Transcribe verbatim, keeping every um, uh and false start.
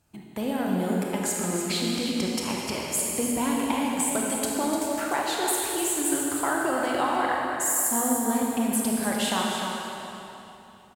They are milk expiration date detectives. They bag eggs like the twelve precious pieces of cargo they are. So let Instacart shop.